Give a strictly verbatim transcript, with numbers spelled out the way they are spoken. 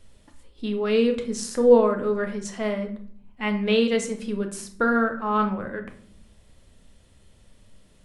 He waved his sword over his head and made as if he would spur onward.